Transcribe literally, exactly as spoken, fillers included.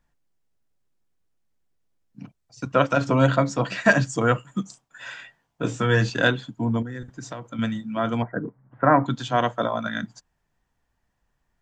بس انت رحت ألف وتمنمية وخمسة وكان ألف وتسعمية وخمسة. بس ماشي، ألف وتمنمية وتسعة وتمانين معلومة حلوة بصراحة، ما كنتش أعرفها لو أنا يعني.